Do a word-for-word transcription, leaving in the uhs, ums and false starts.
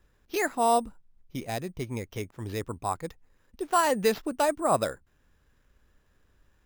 Here, Hob, he added, taking a cake from his apron pocket, divide this with thy brother.